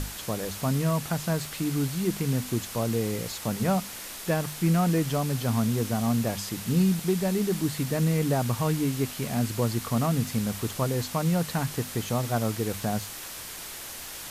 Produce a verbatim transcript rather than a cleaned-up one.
فوتبال اسپانیا پس از پیروزی تیم فوتبال اسپانیا در فینال جام جهانی زنان در سیدنی به دلیل بوسیدن لب‌های یکی از بازیکنان تیم فوتبال اسپانیا تحت فشار قرار گرفته است